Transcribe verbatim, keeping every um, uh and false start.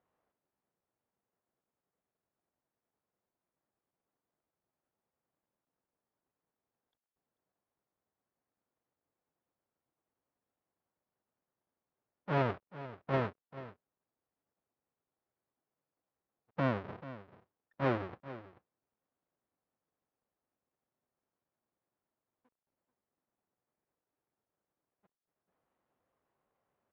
إمم، إمم، إمم، إمم. إمم، إمم. أيوه، أيوه.